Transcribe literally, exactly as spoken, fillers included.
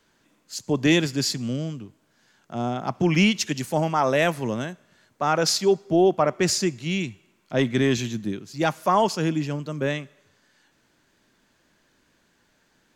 os poderes desse mundo, a, a política de forma malévola, né, para se opor, para perseguir a igreja de Deus. E a falsa religião também.